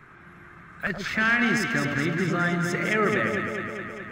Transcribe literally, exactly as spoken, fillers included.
A Chinese company designs airbags.